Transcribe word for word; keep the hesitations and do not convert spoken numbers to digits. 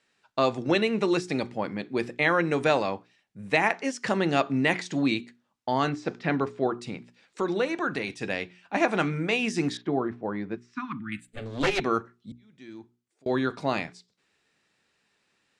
of winning the listing appointment with Aaron Novello, that is coming up next week on September fourteenth. For Labor Day today, I have an amazing story for you that celebrates the labor you do for your clients.